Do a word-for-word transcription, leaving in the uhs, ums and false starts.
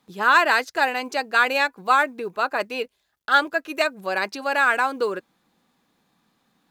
ह्या राजकारण्यांच्या गाडयांक वाट दिवपाखातीर आमकां कित्याक वरांचीं वरां आडावन दवर